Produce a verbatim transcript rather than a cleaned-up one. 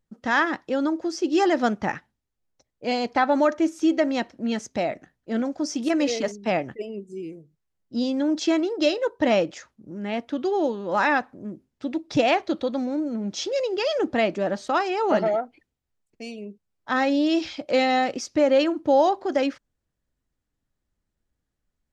Tá? Eu não conseguia levantar. É, tava amortecida minha, minhas pernas. Eu não conseguia mexer as Sei, pernas. entendi. E não tinha ninguém no prédio, né? Tudo lá, tudo quieto, todo mundo, não tinha ninguém no prédio, era só eu ali. Aham, sim. Aí é, esperei um pouco, daí